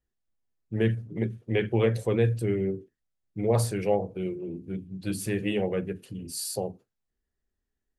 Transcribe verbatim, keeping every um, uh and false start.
Mais, mais, mais pour être honnête, euh, moi, ce genre de, de, de série, on va dire, qui sont